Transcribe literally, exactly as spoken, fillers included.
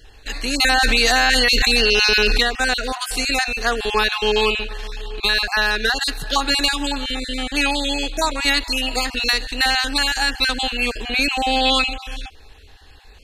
ائتنا بآية كما أرسل الأولون ما آمنت قبلهم من قرية أهلكناها أفهم يؤمنون